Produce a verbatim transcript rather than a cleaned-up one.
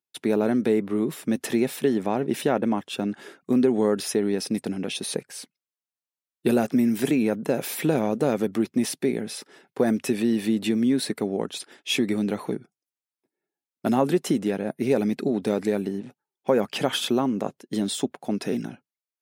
spelaren Babe Ruth med tre frivarv i fjärde matchen under World Series nittonhundratjugosex. Jag lät min vrede flöda över Britney Spears på M T V Video Music Awards tjugohundrasju. Men aldrig tidigare i hela mitt odödliga liv har jag kraschlandat i en sopcontainer.